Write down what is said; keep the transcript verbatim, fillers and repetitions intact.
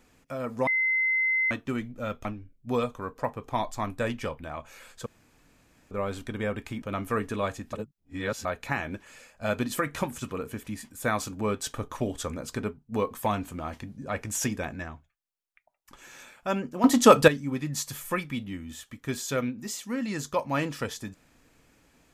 uh, right doing uh, work or a proper part-time day job now. So that I was going to be able to keep, and I'm very delighted that yes I can. Uh, but it's very comfortable at fifty thousand words per quarter, and that's going to work fine for me. I can I can see that now. Um, I wanted to update you with Insta Freebie news because um, this really has got my interest in